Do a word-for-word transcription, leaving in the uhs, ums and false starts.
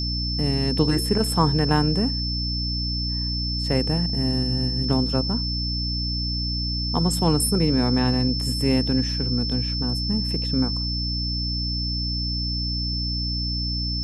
Ee, dolayısıyla sahnelendi şeyde ee, Londra'da. Ama sonrasını bilmiyorum yani hani diziye dönüşür mü dönüşmez mi fikrim yok.